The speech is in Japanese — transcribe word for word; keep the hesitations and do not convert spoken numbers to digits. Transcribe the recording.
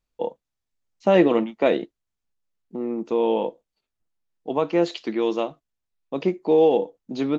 最後のにかい、うーんと、お化け屋敷と餃子は結構自分